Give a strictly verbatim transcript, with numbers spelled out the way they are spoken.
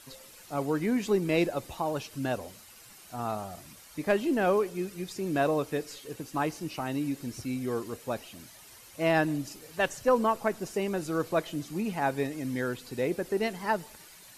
uh, were usually made of polished metal. Uh, because, you know, you, you've seen metal, if it's, if it's nice and shiny, you can see your reflection. And that's still not quite the same as the reflections we have in, in mirrors today, but they didn't have